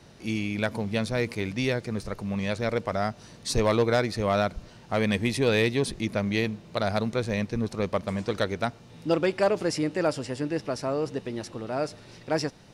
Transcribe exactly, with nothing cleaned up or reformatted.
y la confianza de que el día que nuestra comunidad sea reparada se va a lograr y se va a dar a beneficio de ellos y también para dejar un precedente en nuestro departamento del Caquetá. Norbey Caro, presidente de la Asociación de Desplazados de Peñas Coloradas, gracias.